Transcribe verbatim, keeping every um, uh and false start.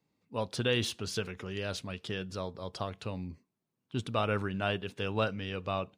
well, today specifically, you ask my kids, I'll I'll talk to them just about every night if they let me about